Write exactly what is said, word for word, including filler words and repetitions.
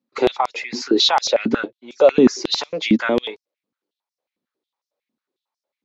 开发区是下辖的一个类似乡级单位。